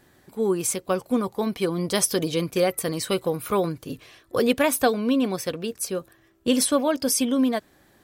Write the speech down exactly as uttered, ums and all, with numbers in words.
cui se qualcuno compie un gesto di gentilezza nei suoi confronti o gli presta un minimo servizio, il suo volto si illumina